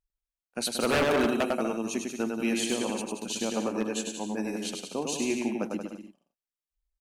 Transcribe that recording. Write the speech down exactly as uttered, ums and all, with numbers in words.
Es preveu que l'impacte del projecte d'ampliació de l'explotació ramadera sobre el medi receptor sigui compatible.